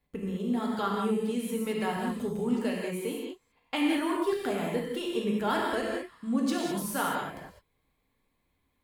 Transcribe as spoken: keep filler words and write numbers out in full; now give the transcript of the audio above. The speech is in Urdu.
اپنی ناکامیوں کی ذمہ داری قبول کرنے سے اینرون کی قیادت کے انکار پر مجھے غصہ آیا تھا۔